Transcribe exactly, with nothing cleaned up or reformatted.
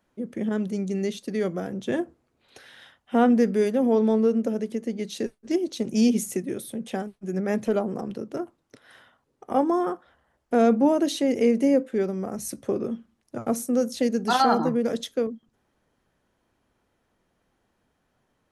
yapıyor. Hem dinginleştiriyor bence. Hem de böyle hormonlarını da harekete geçirdiği için iyi hissediyorsun kendini mental anlamda da. Ama e, bu ara şey evde yapıyorum ben sporu. Ya aslında şeyde dışarıda Aa, böyle açık hava.